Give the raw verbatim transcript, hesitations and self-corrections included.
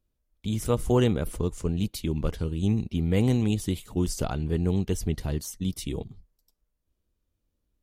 Dies war vor dem Erfolg von Lithium-Batterien die mengenmäßig größte Anwendung des Metalls Lithium.